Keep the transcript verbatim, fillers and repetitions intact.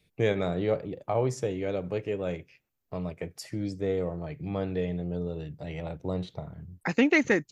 Yeah, no, you I always say you gotta book it like on like a Tuesday or like Monday in the middle of the like at lunchtime. I think they said